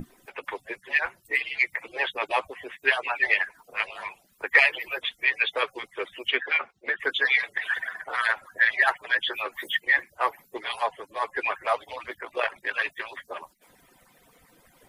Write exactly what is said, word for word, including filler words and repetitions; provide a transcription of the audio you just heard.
като позиция и, днешна дата се стоя на нея. Така или иначе, тези неща, които се случиха, мисля, че е ясно вече на всички. Аз тогава с вас имах разговор и казах, дирайте устава.